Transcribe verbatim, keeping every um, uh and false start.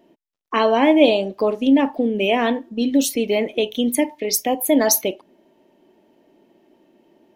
Abadeen koordinakundean bildu ziren ekintzak prestatzen hasteko.